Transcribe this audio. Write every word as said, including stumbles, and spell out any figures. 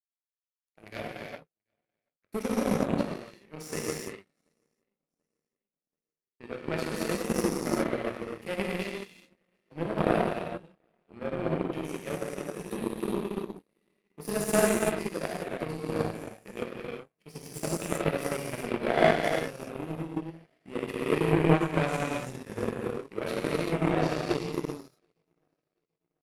Eu sei. Mas você quer o meu namorado, o meu namorado, você quer fazer tudo. Você já sabe que você vai fazer tudo, entendeu? Você sabe que vai fazer em lugar, e aí eu vou uma casa, entendeu? Eu acho que eu vou mais